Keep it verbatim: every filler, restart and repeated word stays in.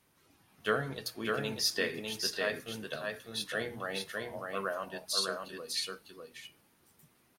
During its weakening stage, the typhoon dumped extreme rainfall around its circulation.